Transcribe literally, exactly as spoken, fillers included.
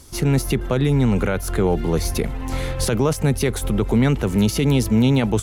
по Ленинградской области. Согласно тексту документа, внесение изменений об